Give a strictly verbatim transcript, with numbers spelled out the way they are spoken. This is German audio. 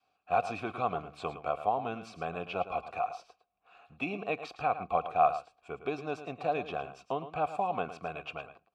Herzlich willkommen zum Performance Manager Podcast, dem Expertenpodcast für Business Intelligence und Performance Management.